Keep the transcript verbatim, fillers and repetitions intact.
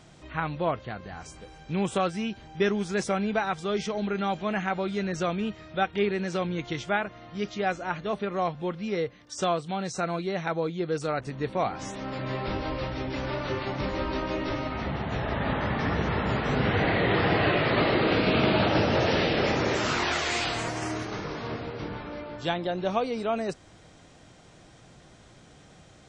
هموار کرده است. نوسازی به روزرسانی و افزایش عمر ناوگان هوایی نظامی و غیر نظامی کشور یکی از اهداف راهبردی سازمان صنایع هوایی وزارت دفاع است. جنگنده های ایران